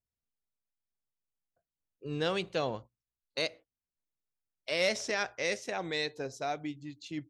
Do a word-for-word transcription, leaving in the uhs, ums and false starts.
Não, então. É, essa é a, essa é a meta, sabe? De tipo.